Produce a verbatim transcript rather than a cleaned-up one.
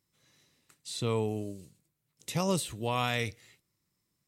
So tell us why